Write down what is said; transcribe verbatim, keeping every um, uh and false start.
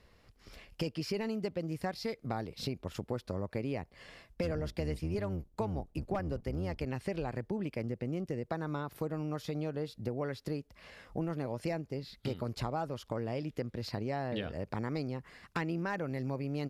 Que quisieran independizarse, vale, sí, por supuesto, lo querían. Pero los que decidieron cómo y cuándo tenía que nacer la República Independiente de Panamá fueron unos señores de Wall Street, unos negociantes que, mm. conchavados con la élite empresarial yeah. panameña, animaron el movimiento